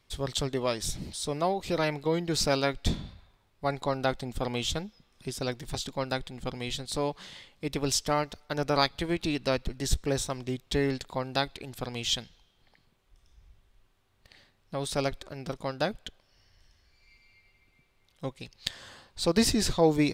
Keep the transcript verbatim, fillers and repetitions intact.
virtual device. So now here I am going to select one contact information. I select the first contact information, so it will start another activity that displays some detailed contact information. Now select another contact. Okay, so this is how we